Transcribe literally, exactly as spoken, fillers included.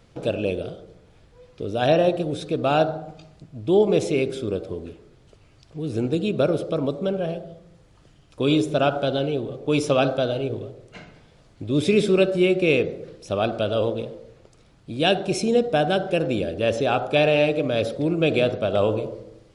कर लेगा तो जाहिर है कि उसके बाद दो में से एक सूरत होगी, वो ज़िंदगी भर उस पर मुतमइन रहेगा, कोई इस्तराब पैदा नहीं हुआ, कोई सवाल पैदा नहीं हुआ। दूसरी सूरत ये कि सवाल पैदा हो गया या किसी ने पैदा कर दिया, जैसे आप कह रहे हैं कि मैं स्कूल में गया तो पैदा हो गया,